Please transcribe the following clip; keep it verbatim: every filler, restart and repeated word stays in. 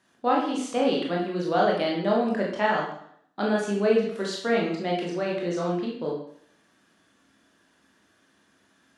Why he stayed when he was well again, no one could tell, unless he waited for spring to make his way to his own people.